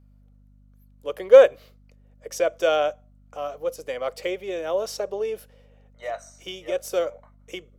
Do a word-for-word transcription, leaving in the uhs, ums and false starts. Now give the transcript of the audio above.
looking good. Except, uh, uh, what's his name? Octavian Ellis, I believe. Yes. He yep. gets a he